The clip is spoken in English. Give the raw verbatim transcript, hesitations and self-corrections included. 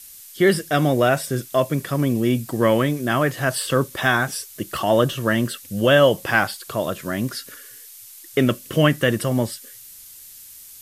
Here's M L S, this up-and-coming league growing. Now it has surpassed the college ranks, well past college ranks, in the point that it's almost